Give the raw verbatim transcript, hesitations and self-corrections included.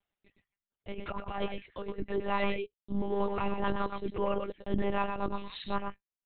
Ei gobaith oedd y byddai modd adael y bwrdd yn yr arddangosfa.